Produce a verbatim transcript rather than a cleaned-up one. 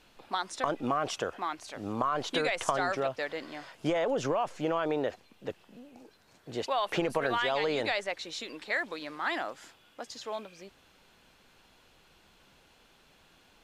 Monster? Un monster. Monster. Monster You guys tundra. starved up there, didn't you? Yeah, it was rough. You know, I mean, the, the just well, peanut butter and jelly. On you and guys actually shooting caribou, you might have. Let's just roll into the